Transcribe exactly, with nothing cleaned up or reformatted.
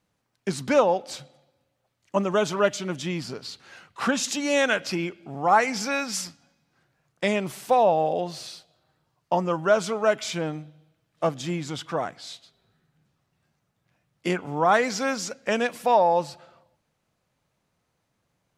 is built on the resurrection of Jesus. Christianity rises and falls on the resurrection of Jesus Christ. It rises and it falls